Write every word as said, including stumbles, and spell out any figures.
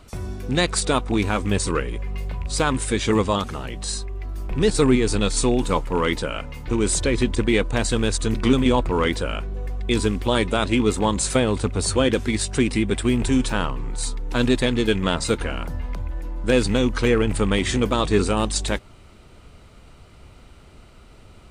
Next up we have Misery. Sam Fisher of Arknights. Misery is an assault operator who is stated to be a pessimist and gloomy operator. Is implied that he was once failed to persuade a peace treaty between two towns, and it ended in massacre. There's no clear information about his arts tech